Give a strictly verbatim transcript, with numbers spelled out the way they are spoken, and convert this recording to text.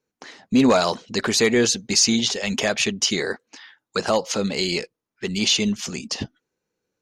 Meanwhile, the Crusaders besieged and captured Tyre, with help from a Venetian fleet.